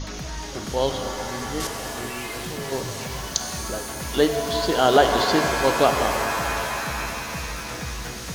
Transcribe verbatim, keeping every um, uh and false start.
footballs or music. We also like like to sit, uh, like to sit for club. Uh.